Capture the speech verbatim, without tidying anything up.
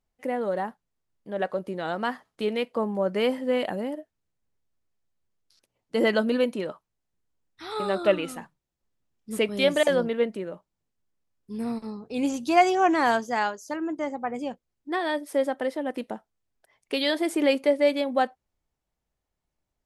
creadora no la ha continuado más. Tiene como desde, a ver, desde el dos mil veintidós que no ¡Ah! actualiza. No puede Septiembre de ser. dos mil veintidós. No. Y ni siquiera dijo nada, o sea, solamente desapareció. Nada, se desapareció la tipa. Que yo no sé si leíste de ella en Wattpad.